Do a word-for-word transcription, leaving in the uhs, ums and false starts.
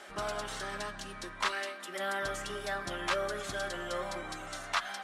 Bottles and I keep it quiet. Keep it on low ski, I'm the lowest of the lows.